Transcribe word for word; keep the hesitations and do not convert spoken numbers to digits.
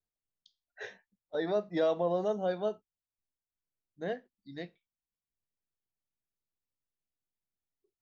Hayvan, yağmalanan hayvan ne? İnek.